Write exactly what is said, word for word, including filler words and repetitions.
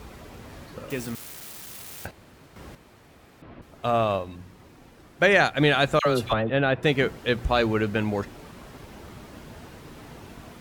So. Gives him. Um, but yeah, I mean, I thought it was fine, and I think it, it probably would have been more